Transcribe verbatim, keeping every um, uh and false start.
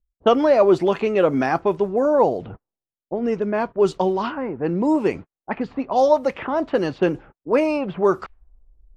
Suddenly I was looking at a map of the world. Only the map was alive and moving. I could see all of the continents, and waves were